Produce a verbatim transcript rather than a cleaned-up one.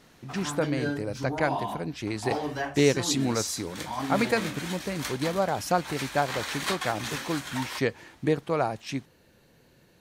giustamente l'attaccante francese per simulazione. A metà del primo tempo Diawara salta in ritardo a centrocampo e colpisce Bertolacci.